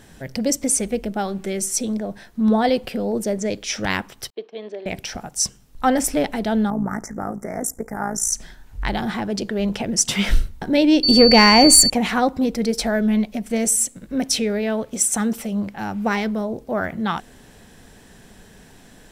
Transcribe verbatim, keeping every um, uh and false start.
To be specific about this single molecule that they trapped between the electrodes. Honestly, I don't know much about this because I don't have a degree in chemistry. Maybe you guys can help me to determine if this material is something uh, viable or not.